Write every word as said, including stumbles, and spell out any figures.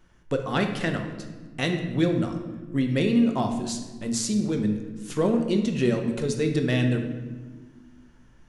But I cannot and will not remain in office and see women thrown into jail because they demand their